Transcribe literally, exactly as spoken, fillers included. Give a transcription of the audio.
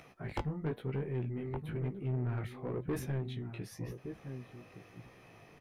اکنون به طور علمی میتونیم این مرزها رو بسنجیم که سیستم